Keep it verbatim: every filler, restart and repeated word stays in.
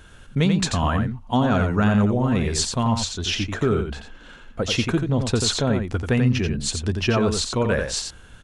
Meantime, Io ran away as fast as she could, but she could not escape the vengeance of the jealous goddess,